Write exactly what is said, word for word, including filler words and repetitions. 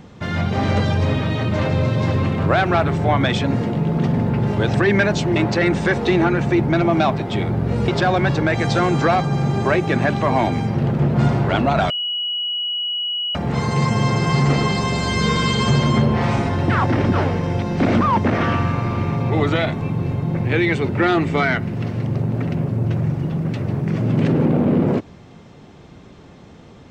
Ramrod at formation. We're three minutes from maintain fifteen hundred feet minimum altitude. Each element to make its own drop, brake, and head for home. Ramrod out. What was that? Hitting us with ground fire.